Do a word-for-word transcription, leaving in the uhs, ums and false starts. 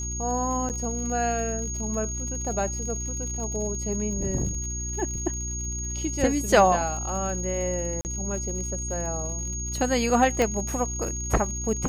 어, 정말 정말 뿌듯하 맞춰서 뿌듯하고 재미있는 퀴즈였습니다. 재밌죠? 아, 네, 정말 재밌었어요. 저는 이거 할 때 뭐 풀었고 다 못해